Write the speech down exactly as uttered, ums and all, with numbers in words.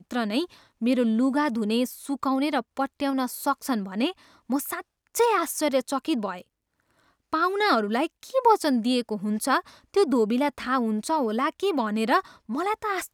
भित्र नै मेरो लुगा धुने, सुकाउने र पट्ट्याउन सक्छन् भने म साँच्चै आश्चर्यचकित भएँ। पाहुनाहरूलाई के वचन दिइएको हुन्छ त्यो धोबीलाई थाहा हुन्छ होला के भनेर मलाई त आश्चर्य